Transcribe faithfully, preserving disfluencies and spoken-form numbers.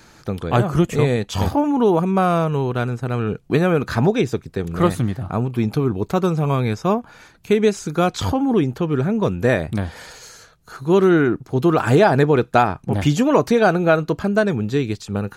거예요. 아, 그렇죠. 예, 처음으로 한만호라는 사람을 왜냐하면 감옥에 있었기 때문에 그렇습니다. 아무도 인터뷰를 못하던 상황에서 케이비에스가 처음으로 인터뷰를 한 건데 네. 그거를 보도를 아예 안 해버렸다. 뭐 네. 비중을 어떻게 가는가는 또 판단의 문제이겠지만